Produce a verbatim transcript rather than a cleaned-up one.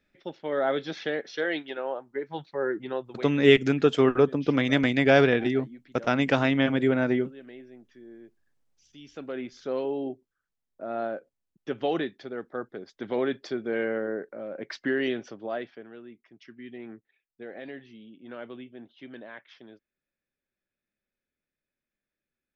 grateful for, I was just share, sharing, you know, I'm grateful for, you know, the way तुम that एक दिन तो छोड़ो, you've तुम तो been महीने showing up महीने गायब रह रही हो, at पता नहीं U P W. कहाँ ही मेमोरी बना रही हो. It's really amazing to see somebody so uh, devoted to their purpose, devoted to their uh, experience of life, and really contributing their energy. You know, I believe in human action is